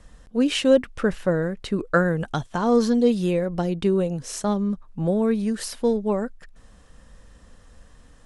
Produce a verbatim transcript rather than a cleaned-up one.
We should prefer to earn a thousand a year by doing some more useful work